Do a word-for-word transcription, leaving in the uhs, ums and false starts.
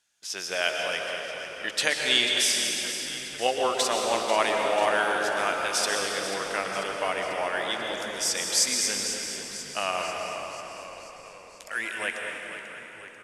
This is that, like, your techniques, what works on one body of water is not necessarily going to work on another body of water, even within the same season. Um, or like,